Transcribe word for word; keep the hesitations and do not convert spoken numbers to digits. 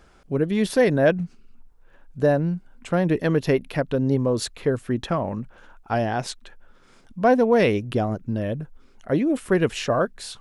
Whatever you say, Ned. Then, trying to imitate Captain Nemo's carefree tone, I asked, By the way, gallant Ned, are you afraid of sharks?